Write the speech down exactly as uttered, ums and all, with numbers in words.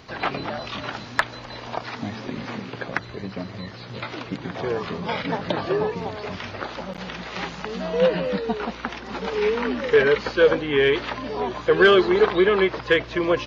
Nice thing is the color footage on here so that people can okay, that's seventy-eight. And really, we don't, we don't need to take too much